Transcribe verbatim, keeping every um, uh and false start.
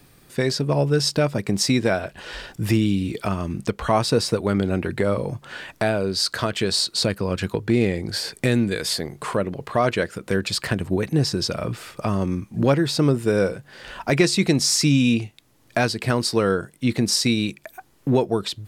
face of all this stuff. I can see that the um, the process that women undergo as conscious psychological beings in this incredible project that they're just kind of witnesses of. Um, what are some of the, I guess you can see, as a counselor, you can see what works